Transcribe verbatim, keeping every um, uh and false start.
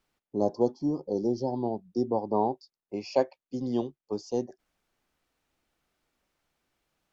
La toiture est légèrement débordante et chaque pignon possède